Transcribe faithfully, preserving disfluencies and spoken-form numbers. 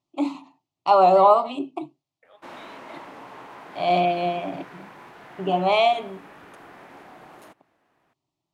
أو عرابي. آه، جماد.